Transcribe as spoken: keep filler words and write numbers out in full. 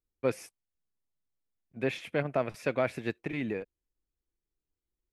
Você... Deixa eu te perguntar, você gosta de trilha?